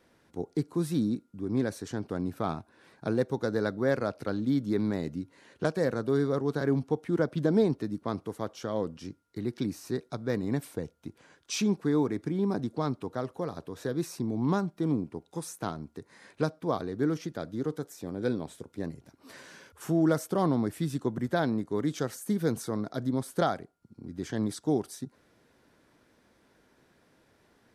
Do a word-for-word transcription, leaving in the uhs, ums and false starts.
E così, duemilaseicento anni fa, all'epoca della guerra tra Lidi e Medi, la Terra doveva ruotare un po' più rapidamente di quanto faccia oggi e l'eclisse avvenne in effetti cinque ore prima di quanto calcolato se avessimo mantenuto costante l'attuale velocità di rotazione del nostro pianeta. Fu l'astronomo e fisico britannico Richard Stephenson a dimostrare, nei decenni scorsi,